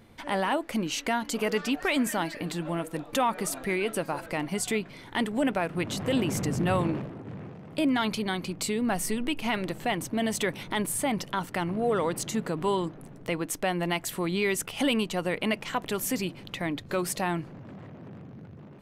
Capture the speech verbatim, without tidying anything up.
Allow Kanishka to get a deeper insight into one of the darkest periods of Afghan history and one about which the least is known. In nineteen ninety-two, Massoud became defence minister and sent Afghan warlords to Kabul. They would spend the next four years killing each other in a capital city turned ghost town.